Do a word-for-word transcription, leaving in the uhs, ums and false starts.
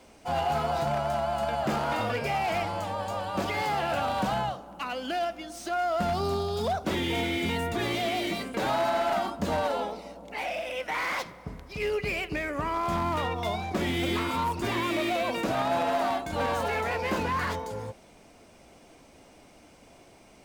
Oh, yeah. Girl, I love you so. Please, please don't go. Baby, you did me wrong. Please, long time ago. Don't go. Still remember?